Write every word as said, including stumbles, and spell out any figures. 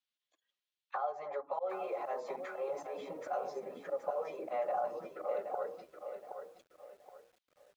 Alexandroupoli has two train stations, Alexandroupoli and Alexandroupoli Airport.